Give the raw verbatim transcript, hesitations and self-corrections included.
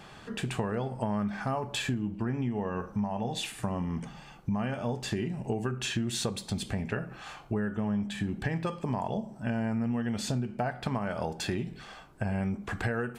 Tutorial on how to bring your models from Maya L T over to Substance Painter. We're going to paint up the model and then we're going to send it back to Maya L T and prepare it